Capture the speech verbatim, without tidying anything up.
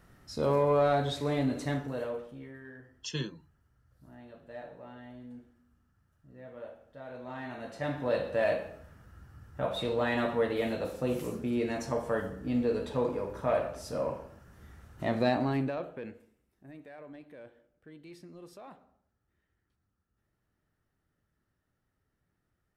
So uh, just laying the template out here. Two. Lining up that line. You have a dotted line on the template that helps you line up where the end of the plate would be, and that's how far into the tote you'll cut. So have that lined up, and I think that'll make a pretty decent little saw.